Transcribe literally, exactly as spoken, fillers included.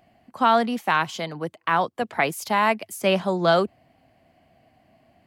Quality fashion without the price tag. Say hello